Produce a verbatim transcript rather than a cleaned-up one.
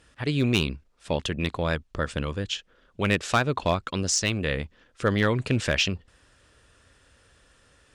"How do you mean?" faltered Nikolai Parfenovitch. "When at five o'clock on the same day, from your own confession,